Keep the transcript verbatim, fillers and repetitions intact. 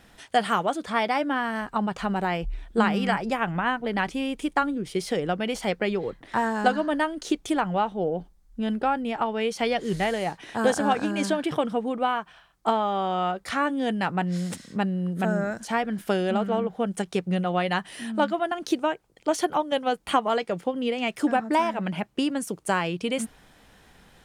แต่ถามว่าสุดท้ายได้มาเอามาทำอะไรหลายหลายอย่างมากเลยนะที่ที่ตั้งอยู่เฉยๆเราไม่ได้ใช้ประโยชน์แล้วก็มานั่งคิดทีหลังว่าโหเงินก้อนนี้เอาไว้ใช้อย่างอื่นได้เลยอ่ะโดยเฉพาะยิ่งในช่วงที่คนเขาพูดว่าเอ่อค่าเงินอ่ะมันมันมันใช่มันเฟ้อแล้วเราควรจะเก็บเงินเอาไว้นะเราก็มานั่งคิดว่าแล้วฉันเอาเงินมาทำอะไรกับพวกนี้ได้ไงคือแวบแรกอ่ะมันแฮปปี้มันสุขใจที่ได้